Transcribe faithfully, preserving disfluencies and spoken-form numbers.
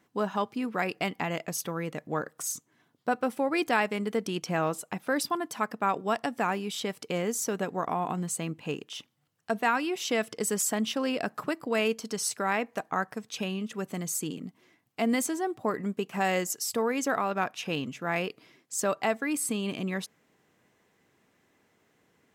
will help you write and edit a story that works. But before we dive into the details, I first want to talk about what a value shift is so that we're all on the same page. A value shift is essentially a quick way to describe the arc of change within a scene. And this is important because stories are all about change, right? So every scene in your